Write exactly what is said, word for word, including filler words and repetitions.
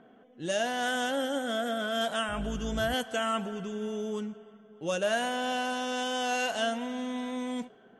لا أعبد ما تعبدون ولا أنتم